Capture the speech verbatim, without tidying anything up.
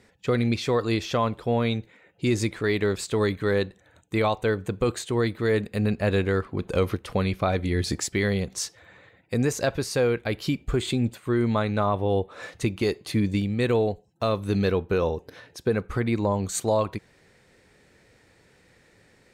Joining me shortly is Shawn Coyne. He is the creator of StoryGrid, the author of the book StoryGrid, and an editor with over twenty-five years experience. In this episode, I keep pushing through my novel to get to the middle of the middle build. It's been a pretty long slog to